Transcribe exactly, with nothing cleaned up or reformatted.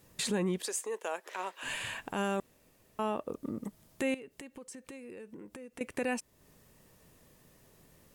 myšlení, přesně tak. A, a, a ty, ty pocity, ty, ty, které